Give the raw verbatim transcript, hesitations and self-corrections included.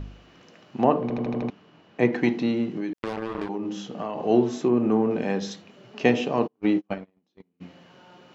Mortgage equity withdrawal loans are also known as cash out refinancing.